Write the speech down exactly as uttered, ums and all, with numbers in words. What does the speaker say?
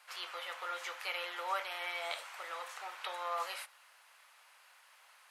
tipo c'è quello giocherellone, quello appunto che